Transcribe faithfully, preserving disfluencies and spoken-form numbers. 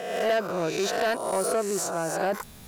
त्या घोटिश्टान असो विस्वासघात